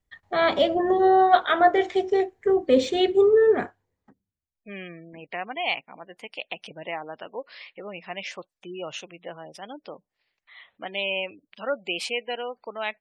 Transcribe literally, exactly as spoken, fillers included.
আহ এগুলো আমাদের থেকে একটু বেশিই ভিন্ন না? হুম। এটা মানে এক আমাদের থেকে একেবারে আলাদা গো। এবং এখানে সত্যিই অসুবিধা হয় জানো তো। মানে ধরো দেশে ধরো কোনো